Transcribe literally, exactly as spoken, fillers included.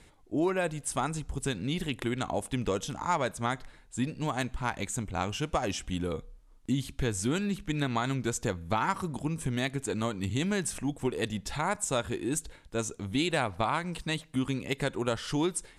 Oder die zwanzig Prozent Niedriglöhne auf dem deutschen Arbeitsmarkt sind nur ein paar exemplarische Beispiele. Ich persönlich bin der Meinung, dass der wahre Grund für Merkels erneuten Himmelsflug wohl eher die Tatsache ist, dass weder Wagenknecht, Göring-Eckardt oder Schulz